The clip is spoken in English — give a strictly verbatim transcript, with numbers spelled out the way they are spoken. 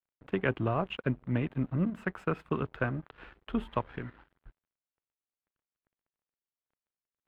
at large and made an unsuccessful attempt to stop him.